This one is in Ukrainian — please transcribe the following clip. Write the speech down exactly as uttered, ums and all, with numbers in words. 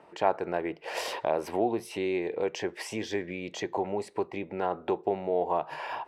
Чати навіть з вулиці, чи всі живі, чи комусь потрібна допомога.